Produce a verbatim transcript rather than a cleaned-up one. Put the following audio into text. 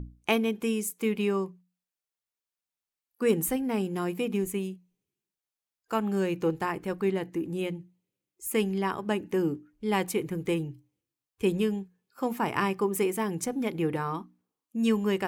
en en tê Studio. Quyển sách này nói về điều gì? Con người tồn tại theo quy luật tự nhiên. Sinh lão bệnh tử là chuyện thường tình. Thế nhưng, không phải ai cũng dễ dàng chấp nhận điều đó. Nhiều người cảm